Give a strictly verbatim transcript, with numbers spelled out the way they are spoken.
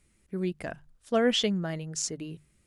Eureka, flourishing mining city.